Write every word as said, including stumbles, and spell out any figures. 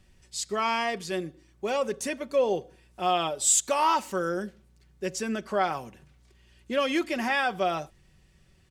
scribes and, well, the typical uh, scoffer that's in the crowd. You know, you can have a